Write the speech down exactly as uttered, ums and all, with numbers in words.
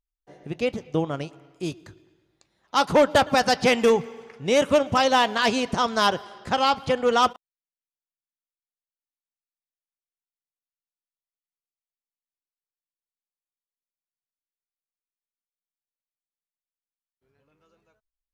Wicket दोन आणि एक. आखो टप्प्याचा चेंडू नेरखून पाहिला नाही थांबणार. खराब चेंडूला